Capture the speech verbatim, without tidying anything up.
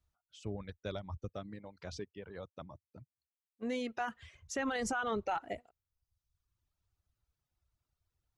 suunnittelematta tai minun käsikirjoittamatta. Niinpä. Semmoinen sanonta